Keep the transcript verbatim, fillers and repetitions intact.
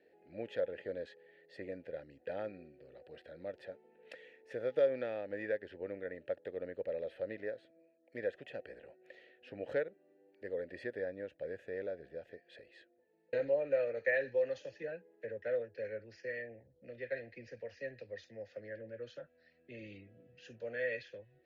muchas regiones siguen tramitando la puesta en marcha. Se trata de una medida que supone un gran impacto económico para las familias. Mira, escucha a Pedro. Su mujer, de cuarenta y siete años, padece ELA desde hace seis. Tenemos lo, lo que es el bono social, pero claro, te reducen, no llega ni un quince por ciento, porque somos familia numerosa y supone eso,